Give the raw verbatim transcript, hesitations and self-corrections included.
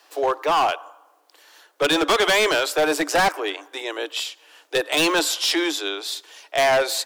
for God. But in the book of Amos, that is exactly the image that Amos chooses as